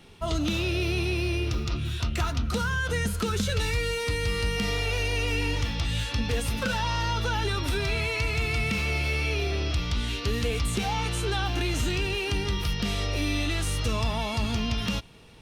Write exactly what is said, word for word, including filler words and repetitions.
Как годы скучны, без права любви, лететь на призыв или стон.